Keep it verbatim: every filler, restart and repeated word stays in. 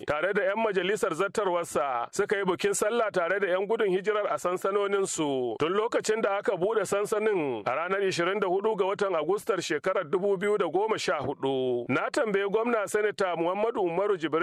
tare da 'yan majalisar zartarwarsa suka yi bikin sallah tare da 'yan gudun hijirar a sansanoninsu tun lokacin da aka bude sansanin a ranar ishirin da hudu ga watan Agustar shekarar dubu biyu da goma sha hudu. Na tambayi gwamna Sanata Muhammadu Umaru Jibril